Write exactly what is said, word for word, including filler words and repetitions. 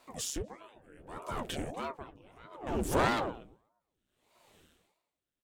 He's super angry about that too. No frown!